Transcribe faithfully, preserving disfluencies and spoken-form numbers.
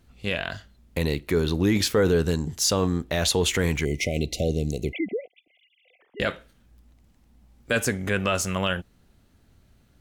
Yeah. And it goes leagues further than some asshole stranger trying to tell them that they're too drunk. Yep. That's a good lesson to learn.